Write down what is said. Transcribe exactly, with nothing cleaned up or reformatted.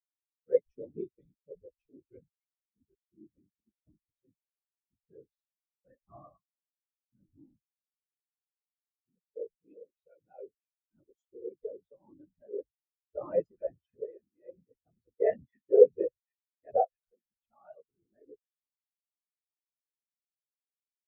Rachel weeping for their children and refusing to be comforted because they are no more. And of course, we also know how the story goes on, and Herod dies eventually, and the angel comes again to Joseph, get up with the child, and they live.